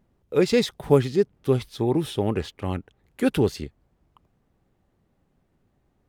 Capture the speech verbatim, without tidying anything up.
أسۍ ٲسۍ خۄش زِ تۄہہ ژوروٕ سون ریسٹورینٹ۔ کیُتھ اوس یہِ؟